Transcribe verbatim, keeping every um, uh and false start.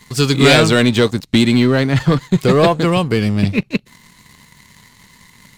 to the ground. Yeah, is there any joke that's beating you right now? They're all they're all beating me.